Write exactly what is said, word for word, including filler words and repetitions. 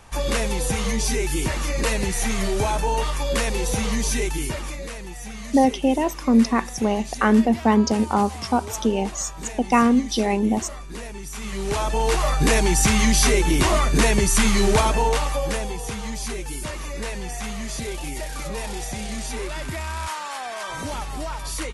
Let me see you shake it. Let me see you wobble. Let me see you shake it. Mercader's contacts with and befriending of Trotskyists began during this. Let me see you wobble. Let me see you shake it. Let me see you wobble. Let me see you shake it. Let me see you shake it. Let me see you shake it.